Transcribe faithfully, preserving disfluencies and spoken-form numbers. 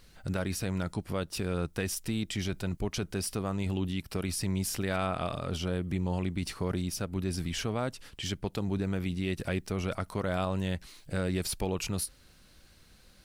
Darí sa im nakupovať testy, čiže ten počet testovaných ľudí, ktorí si myslia, že by mohli byť chorí, sa bude zvyšovať. Čiže potom budeme vidieť aj to, že ako reálne je v spoločnosti